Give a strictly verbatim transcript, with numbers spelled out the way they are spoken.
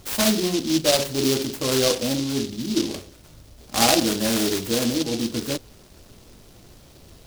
Finding eBack video tutorial and review. I, your narrator, Darren A, will be presenting